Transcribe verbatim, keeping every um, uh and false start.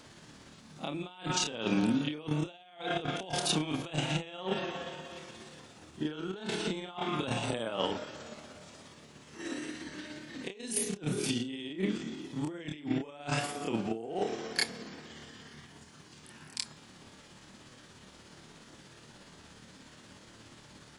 Imagine you're there at the bottom of the hill. You're looking up the hill. Is the view really worth the walk?